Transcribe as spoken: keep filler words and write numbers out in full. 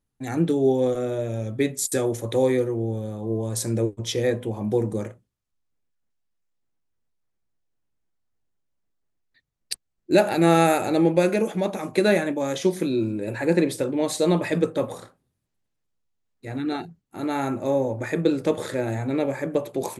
يعني عنده آه، بيتزا وفطاير و- وسندوتشات وهمبرجر. لا، انا انا لما باجي اروح مطعم كده يعني بشوف ال- الحاجات اللي بيستخدموها، اصل انا بحب الطبخ. يعني انا انا اه بحب الطبخ، يعني انا بحب اطبخ